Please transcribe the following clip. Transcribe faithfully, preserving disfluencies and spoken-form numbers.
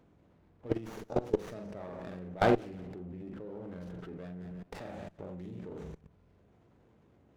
Police also sent out an advisory to vehicle owners to prevent theft from vehicles.